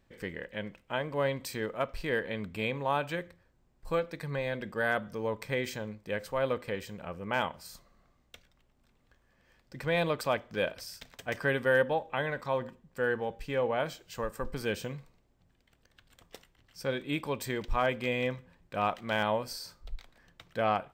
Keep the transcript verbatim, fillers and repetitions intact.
figure. And I'm going to, up here in game logic, put the command to grab the location, the X Y location of the mouse. The command looks like this. I create a variable. I'm going to call the variable P O S, short for position. Set it equal to pygame.mouse.get